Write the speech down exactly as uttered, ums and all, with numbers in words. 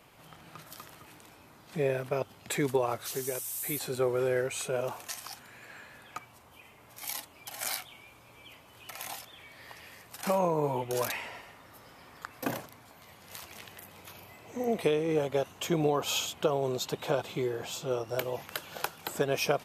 Yeah, about two blocks. We've got pieces over there, so oh boy. Okay, I got two more stones to cut here, so that'll finish up